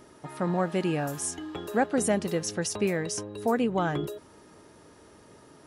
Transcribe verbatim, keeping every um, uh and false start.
for more videos. Representatives for Spears, forty-one.